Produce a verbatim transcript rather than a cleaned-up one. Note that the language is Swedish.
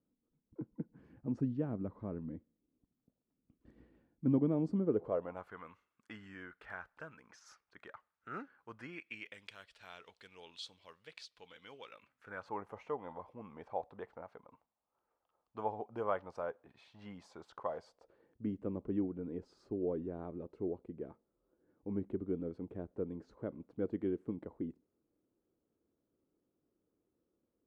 Han är så jävla charmig. Men någon annan som är väldigt charmig i den här filmen är ju Kat Dennings, tycker jag. Mm. Och det är en karaktär och en roll som har växt på mig med åren. För när jag såg den första gången var hon mitt hatobjekt med den här filmen. Det var, det var verkligen så här, Jesus Christ. Bitarna på jorden är så jävla tråkiga. Och mycket på grund av det som Kat Dennings skämt. Men jag tycker det funkar skit.